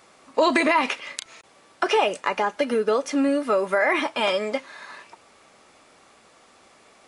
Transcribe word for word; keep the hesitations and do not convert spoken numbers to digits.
We'll be back. Okay, I got the Google to move over, and